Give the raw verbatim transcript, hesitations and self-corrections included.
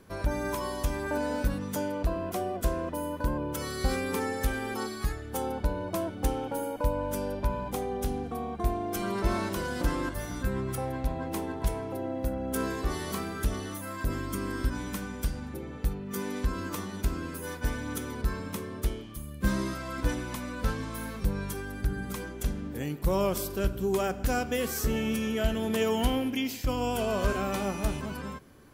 Encosta tua cabecinha no meu ombro e chora.